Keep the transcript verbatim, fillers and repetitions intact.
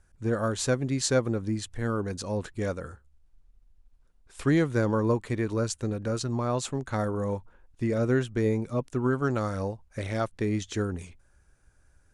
There are seventy-seven of these pyramids altogether. Three of them are located less than a dozen miles from Cairo, the others being up the River Nile, a half day's journey.